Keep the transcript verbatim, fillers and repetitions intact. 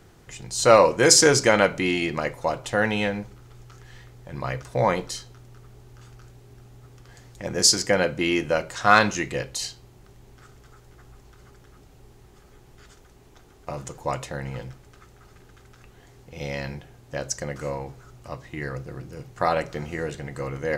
So this is going to be my quaternion and my point, and this is going to be the conjugate of the quaternion, and that's going to go up here. The, the product in here is going to go to there.